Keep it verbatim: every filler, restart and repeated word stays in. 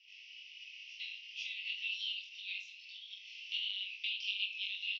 So I'm sure it has a lot of poise and all. Um, maintaining, you know, that